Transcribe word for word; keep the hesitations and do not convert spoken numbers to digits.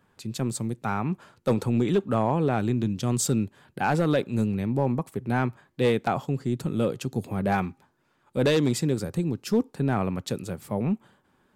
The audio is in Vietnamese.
chín trăm sáu mươi tám, Tổng thống Mỹ lúc đó là Lyndon Johnson đã ra lệnh ngừng ném bom Bắc Việt Nam để tạo không khí thuận lợi cho cuộc hòa đàm. Ở đây mình xin được giải thích một chút thế nào là mặt trận giải phóng.